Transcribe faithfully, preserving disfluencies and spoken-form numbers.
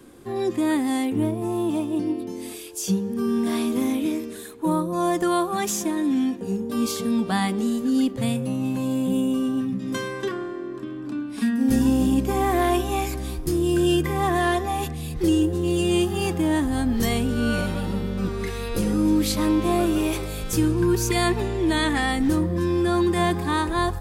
的蕊，亲爱的人，我多想一生把你陪。你的眼，你的泪，你的美，忧伤的夜就像那浓浓的咖啡。